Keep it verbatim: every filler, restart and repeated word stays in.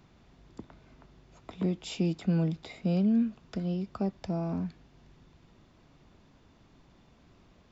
включить мультфильм три кота